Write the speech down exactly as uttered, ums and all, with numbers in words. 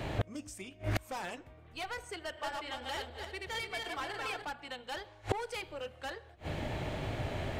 mixie, fan, ever silver பாத்திரங்கள், பித்தளை மற்றும் அலுமினிய பாத்திரங்கள், பூஜை பொருட்கள்,